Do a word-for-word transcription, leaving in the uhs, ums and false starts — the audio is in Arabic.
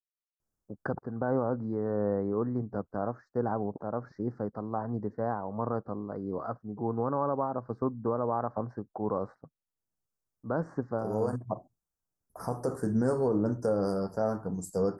الكابتن بقى يقعد ي- يقول لي انت بتعرفش تلعب وبتعرفش ايه، فيطلعني دفاع، ومره يطلع يوقفني جون، وانا ولا بعرف اصد ولا بعرف امسك كوره اصلا. بس ف طب هو انت حطك في دماغه ولا انت فعلا كان مستواك